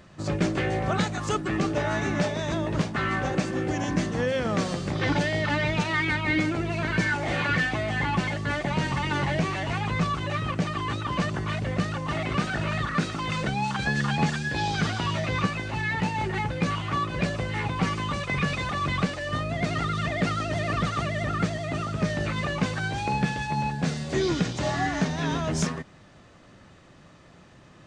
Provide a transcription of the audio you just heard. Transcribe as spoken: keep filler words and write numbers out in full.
Well, I got something from the A M that is moving in the air.